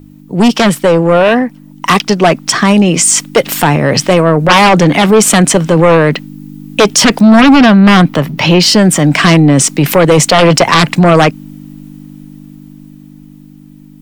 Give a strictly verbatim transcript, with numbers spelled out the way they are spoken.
weak as they were, acted like tiny spitfires. They were wild in every sense of the word. It took more than a month of patience and kindness before they started to act more like